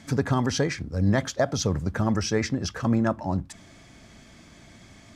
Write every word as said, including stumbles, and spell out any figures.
for the conversation. The next episode of The Conversation is coming up on